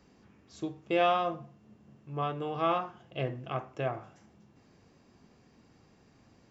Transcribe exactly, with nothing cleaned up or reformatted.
Suppiah Manohar and Atal